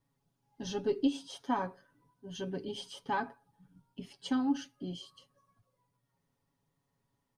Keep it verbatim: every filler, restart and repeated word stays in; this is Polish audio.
Żeby iść tak, żeby iść tak i wciąż iść.